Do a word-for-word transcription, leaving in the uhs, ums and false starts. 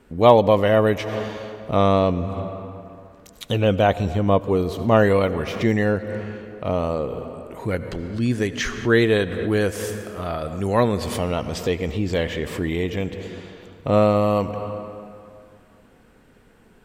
well above average. Um, and then backing him up was Mario Edwards Junior, uh, who I believe they traded with uh, New Orleans, if I'm not mistaken. He's actually a free agent. Um,